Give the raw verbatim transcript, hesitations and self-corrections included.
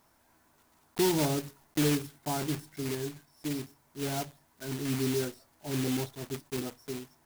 Cohart plays five instruments, sings, raps and engineers on most of his productions.